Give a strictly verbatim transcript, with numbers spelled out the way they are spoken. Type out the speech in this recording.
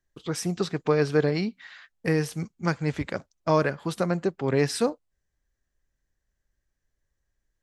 recintos que puedes ver ahí es m- magnífica. Ahora, justamente por eso